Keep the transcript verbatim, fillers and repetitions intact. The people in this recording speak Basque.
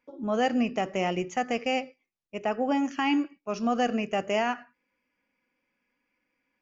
modernitatea litzateke eta Guggenheim postmodernitatea